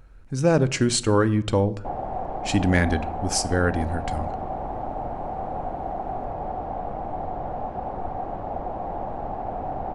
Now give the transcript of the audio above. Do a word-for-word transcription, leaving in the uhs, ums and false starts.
"Is that a true story you told?" she demanded with severity in her tone.